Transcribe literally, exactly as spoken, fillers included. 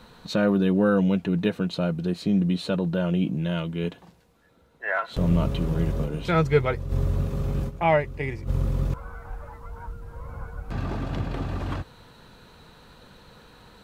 side where they were and went to a different side, but they seem to be settled down eating now good. Yeah. So I'm not too worried about it. Sounds good, buddy. All right, take it easy.